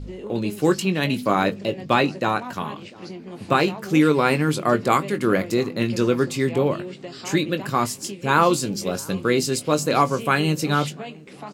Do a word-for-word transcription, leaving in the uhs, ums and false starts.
Only fourteen ninety-five at Byte dot com. Byte clear aligners are doctor-directed and delivered to your door. Treatment costs thousands less than braces, plus they offer financing options.